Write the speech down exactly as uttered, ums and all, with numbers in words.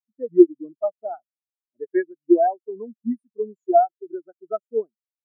No período do ano passado, a defesa de Joelson não quis se pronunciar sobre as acusações,